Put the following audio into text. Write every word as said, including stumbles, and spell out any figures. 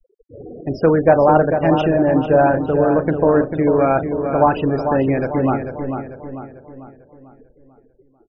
And so we've got a lot of attention, and uh, so we're looking forward to, uh, to watching this thing in a few months.